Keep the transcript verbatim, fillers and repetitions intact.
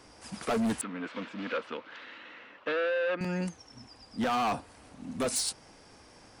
Bei mir zumindest funktioniert das so. Ähm, ja, was